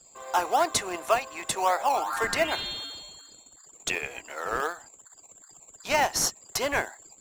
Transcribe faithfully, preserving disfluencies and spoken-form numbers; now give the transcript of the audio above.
I want to invite you to our home for dinner. Dinner? Yes, dinner.